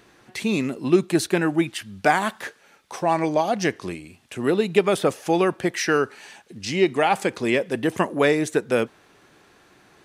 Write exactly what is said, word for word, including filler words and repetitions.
Luke is going to reach back chronologically to really give us a fuller picture geographically at the different ways that the